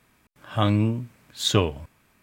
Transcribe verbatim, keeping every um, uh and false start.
行所